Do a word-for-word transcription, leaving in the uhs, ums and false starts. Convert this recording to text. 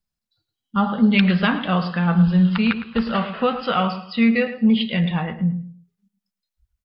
Auch in den Gesamtausgaben sind sie, bis auf kurze Auszüge, nicht enthalten.